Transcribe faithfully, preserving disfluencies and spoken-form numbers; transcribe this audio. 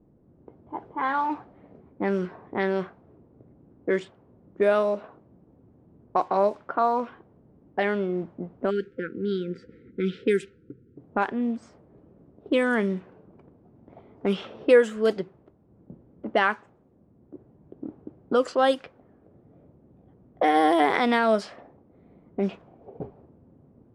Pet Pal, and and there's Joe Alcohol. I don't know what that means. And here's buttons here, and and here's what the, the back looks like. Uh, and I was and